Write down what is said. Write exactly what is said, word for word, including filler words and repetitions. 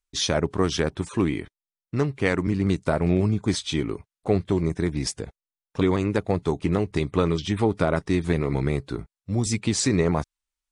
deixar o projeto fluir. Não quero me limitar a um único estilo, contou na entrevista. Cleo ainda contou que não tem planos de voltar à T V no momento, música e cinema.